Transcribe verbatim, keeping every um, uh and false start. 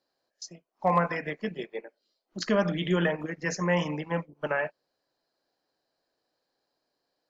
से कॉमा दे दे के दे देना। उसके बाद वीडियो लैंग्वेज, जैसे मैं हिंदी में बनाया